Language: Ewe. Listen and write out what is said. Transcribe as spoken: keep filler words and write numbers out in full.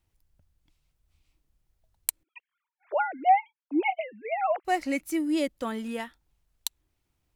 ƒe ɣleti wuietɔ̃lia.